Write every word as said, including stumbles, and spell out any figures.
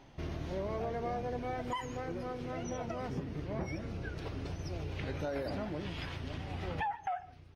Ahí está ya.